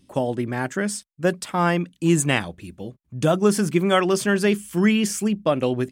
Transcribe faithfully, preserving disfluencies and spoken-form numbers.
quality mattress? The time is now, people. Douglas is giving our listeners a free sleep bundle with